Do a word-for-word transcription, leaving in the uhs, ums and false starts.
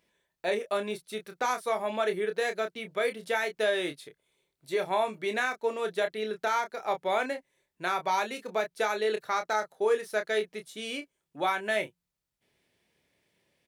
एहि अनिश्चिततासँ हमर हृदय गति बढ़ि जाइत अछि जे हम बिना कोनो जटिलताक अपन नाबालिग बच्चा लेल खाता खोलि सकैत छी वा नहि।